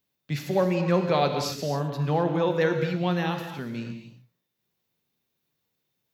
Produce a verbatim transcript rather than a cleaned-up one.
Before me no God was formed, nor will there be one after me.